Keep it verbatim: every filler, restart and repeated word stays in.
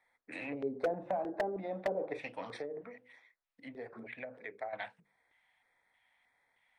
Le echan sal también para que se conserve y después la preparan.